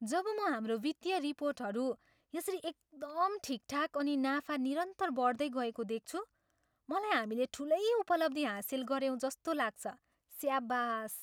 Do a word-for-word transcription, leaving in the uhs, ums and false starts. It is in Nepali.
जब म हाम्रो वित्तीय रिपोर्टहरू यसरी एकदम ठिकठाक अनि नाफा निरन्तर बढ्दै गएको देख्छु, मलाई हामीले ठुलै उपलब्धी हासिल गऱ्यौँ जस्तो लाग्छ। स्याबास!